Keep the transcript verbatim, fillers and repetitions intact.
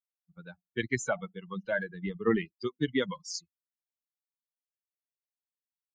perché stava per voltare da via Broletto per via Bossi.